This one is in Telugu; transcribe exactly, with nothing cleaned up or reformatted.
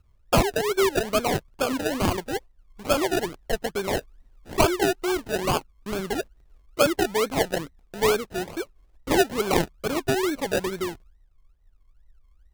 పంతొమ్మిది వందల తొంభై నాలుగు జనవరి ఒకటిలో సంగారెడ్డి జిల్లా నుండి కొంత భూభాగం వేరు చేసి ఈ జిల్లా రూపొందించబడింది.